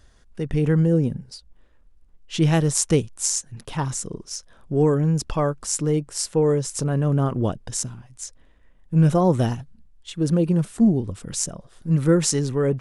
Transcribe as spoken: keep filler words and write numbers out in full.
They paid her millions. She had estates and castles, warrens, parks, lakes, forests, and I know not what besides. And with all that, she was making a fool of herself, and verses were a